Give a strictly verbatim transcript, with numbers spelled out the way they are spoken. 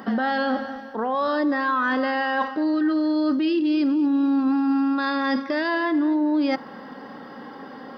بل ران على قلوبهم ما كانوا يكسبون